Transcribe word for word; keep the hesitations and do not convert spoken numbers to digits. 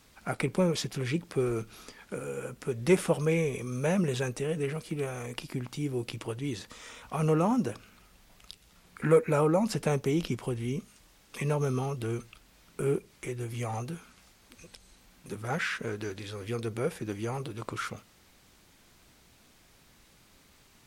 À quel point cette logique peut, euh, peut déformer même les intérêts des gens qui, qui cultivent ou qui produisent. En Hollande, le, la Hollande, c'est un pays qui produit énormément de œufs et de viande, de vache, de, disons, de viande de bœuf et de viande de cochon.